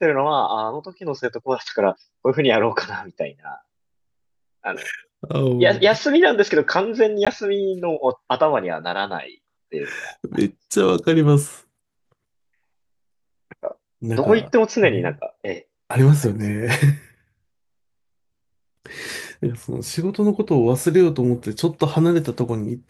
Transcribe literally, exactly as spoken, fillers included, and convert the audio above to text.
ってるのは、ああの時の生徒こうだったから、こういうふうにやろうかな、みたいな。あの、や、お休みなんですけど、完全に休みのお頭にはならないっていうのがめっちゃわかります。なんか、なんどこ行っか、ても常になんか、ええ、ありますよね。いや、その仕事のことを忘れようと思ってちょっと離れたところに行っ